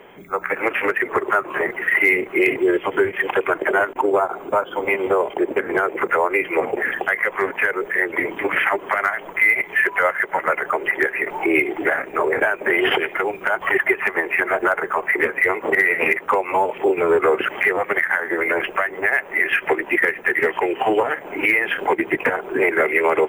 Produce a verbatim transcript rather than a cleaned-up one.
Lo que es mucho más importante, si desde el punto de vista internacional Cuba va asumiendo determinado protagonismo, hay que aprovechar el impulso para que se trabaje por la reconciliación. Y la novedad de esta pregunta es que se menciona la reconciliación eh, como uno de los que va a manejar el gobierno de España en su política exterior con Cuba y en su política de la Unión Europea.